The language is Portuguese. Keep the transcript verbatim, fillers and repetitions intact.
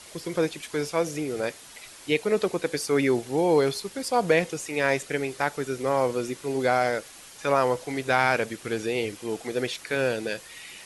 costumo fazer esse tipo de coisa sozinho, né? E aí quando eu tô com outra pessoa e eu vou, eu super sou aberto, assim, a experimentar coisas novas, ir pra um lugar, sei lá, uma comida árabe, por exemplo, ou comida mexicana.